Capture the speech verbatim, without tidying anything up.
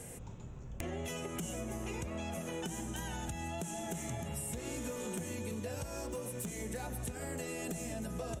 Single drinking doubles, teardrops turning in the book.